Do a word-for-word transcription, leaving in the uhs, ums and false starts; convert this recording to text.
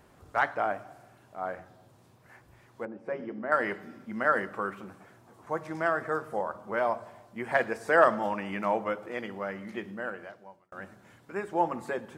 In fact, I, I, when they say you marry, you marry a person, what'd you marry her for? Well, you had the ceremony, you know, but anyway, you didn't marry that woman or anything. But this woman said